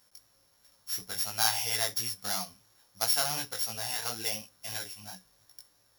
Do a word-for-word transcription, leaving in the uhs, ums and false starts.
Su personaje era Jesse Brown, basado en el personaje de Rod Lane en la original.